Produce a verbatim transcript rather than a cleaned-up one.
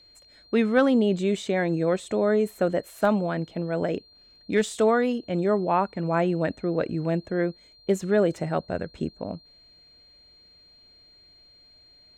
We really need you sharing your stories so that someone can relate. Your story and your walk and why you went through what you went through is really to help other people.